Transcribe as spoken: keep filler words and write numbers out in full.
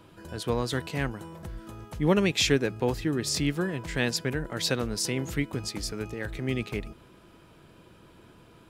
as well as our camera. You want to make sure that both your receiver and transmitter are set on the same frequency so that they are communicating.